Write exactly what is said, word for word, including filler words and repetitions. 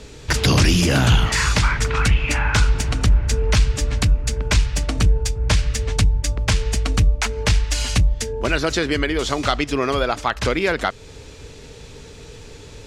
Factoría. Buenas noches, bienvenidos a un capítulo nuevo de La Factoría, el cap-